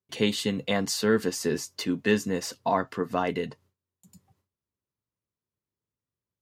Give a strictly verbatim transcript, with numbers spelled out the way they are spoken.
education and services to business are provided.